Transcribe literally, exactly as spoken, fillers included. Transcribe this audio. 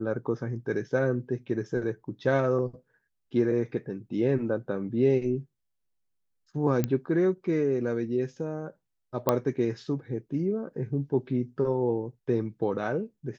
hablar cosas interesantes, quieres ser escuchado, quieres que te entiendan también. Fua, yo creo que la belleza, aparte que es subjetiva, es un poquito temporal, de